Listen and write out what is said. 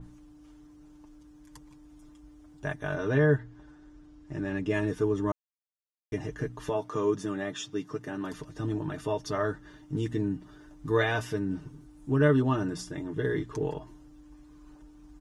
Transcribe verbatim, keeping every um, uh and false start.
Back out of there. And then again, if it was running, I can hit click fault codes and actually click on my, tell me what my faults are. And you can graph and whatever you want on this thing. Very cool.